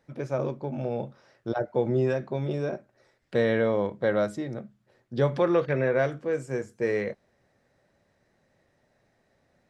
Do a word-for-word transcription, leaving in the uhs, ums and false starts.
empezado como la comida, comida, pero, pero así, ¿no? Yo por lo general, pues, este,